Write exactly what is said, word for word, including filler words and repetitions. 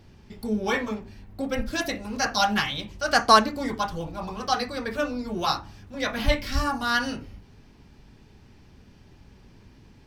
กูเว้ยมึงกูเป็นเพื่อนสนิทมึงตั้งแต่ตอนไหนตั้งแต่ตอนที่กูอยู่ประถมกับมึงแล้วตอนนี้กูยังเป็นเพื่อนมึงอยู่อ่ะมึงอย่าไปให้ค่ามัน